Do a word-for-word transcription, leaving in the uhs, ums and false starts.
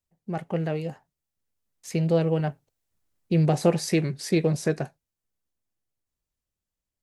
marcó en la vida, sin duda alguna. Invasor Sim, sí, con Z.